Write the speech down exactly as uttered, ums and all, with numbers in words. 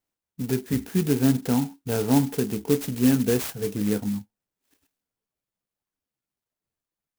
Depuis plus de vingt ans, la vente des quotidiens baisse régulièrement.